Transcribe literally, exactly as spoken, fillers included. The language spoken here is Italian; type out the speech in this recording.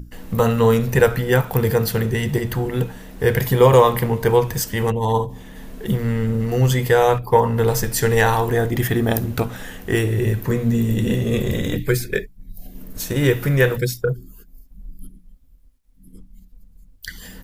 vanno in terapia con le canzoni dei, dei Tool, eh, perché loro anche molte volte scrivono in musica con la sezione aurea di riferimento e quindi, poi- eh, sì, e quindi hanno questa...